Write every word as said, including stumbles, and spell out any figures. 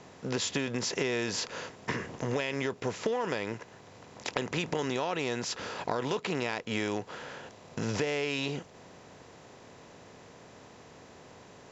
the students is when you're performing and people in the audience are looking at you, they